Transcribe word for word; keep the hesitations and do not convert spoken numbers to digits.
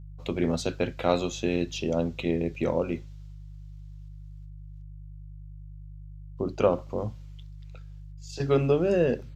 Prima se per caso se c'è anche Pioli. Purtroppo? Secondo me